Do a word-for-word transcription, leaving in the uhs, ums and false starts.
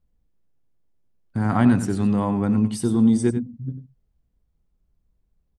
Ha, aynen sezon devamı. Ben on iki sezonu izledim.